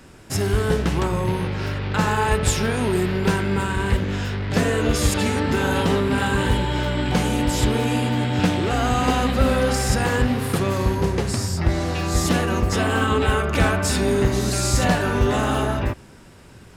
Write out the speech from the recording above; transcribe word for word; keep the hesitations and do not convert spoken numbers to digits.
I drew in my mind, then skewed the line between lovers and foes. Settle down, I've got to settle up.